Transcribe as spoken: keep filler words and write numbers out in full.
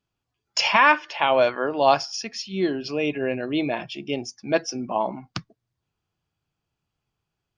Taft, however, lost six years later in a rematch against Metzenbaum.